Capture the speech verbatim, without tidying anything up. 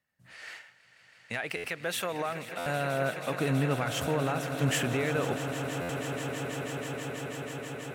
Ja, ik, ik heb best wel lang, uh, ook in de middelbare school, later toen ik studeerde op